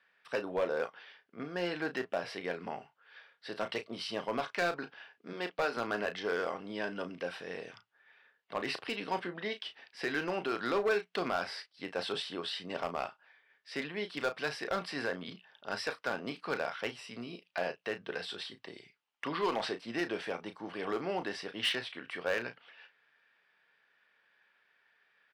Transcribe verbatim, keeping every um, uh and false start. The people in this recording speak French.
Fred Waller, mais le dépasse également. C'est un technicien remarquable, mais pas un manager ni un homme d'affaires. Dans l'esprit du grand public, c'est le nom de Lowell Thomas qui est associé au Cinérama. C'est lui qui va placer un de ses amis, un certain Nicolas Reissini, à la tête de la société. Toujours dans cette idée de faire découvrir le monde et ses richesses culturelles,